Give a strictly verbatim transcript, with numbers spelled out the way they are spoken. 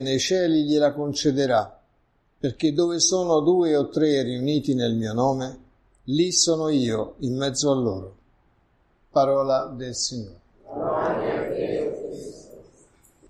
nei cieli gliela concederà, perché dove sono due o tre riuniti nel mio nome, lì sono io in mezzo a loro. Parola del Signore.